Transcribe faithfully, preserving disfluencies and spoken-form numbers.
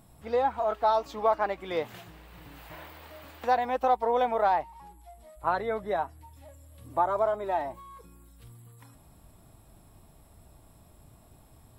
के लिए और कल सुबह खाने के लिए। इधर में थोड़ा प्रॉब्लम हो रहा है, भारी हो गया, बड़ा बड़ा मिला है।